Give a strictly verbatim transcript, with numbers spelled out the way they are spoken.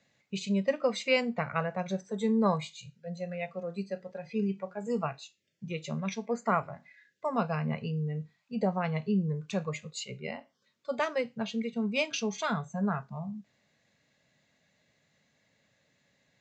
Jeśli nie tylko w święta, ale także w codzienności będziemy jako rodzice potrafili pokazywać dzieciom naszą postawę pomagania innym i dawania innym czegoś od siebie, to damy naszym dzieciom większą szansę na to,